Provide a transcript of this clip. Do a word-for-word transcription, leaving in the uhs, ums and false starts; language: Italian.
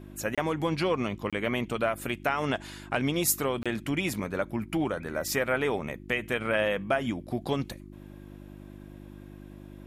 Diamo il buongiorno in collegamento da Freetown al Ministro del Turismo e della Cultura della Sierra Leone, Peter Bayuku Conté.